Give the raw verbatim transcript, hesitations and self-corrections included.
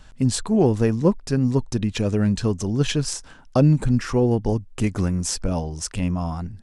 In school, they looked and looked at each other until delicious, uncontrollable giggling spells came on.